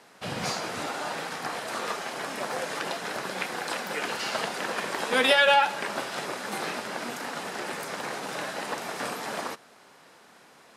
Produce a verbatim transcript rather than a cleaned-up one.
Juliana!